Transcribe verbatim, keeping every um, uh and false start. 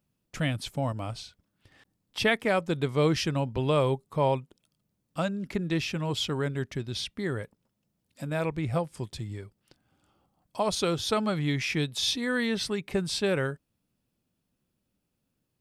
transform us, check out the devotional below called Unconditional Surrender to the Spirit, and that'll be helpful to you. Also, some of you should seriously consider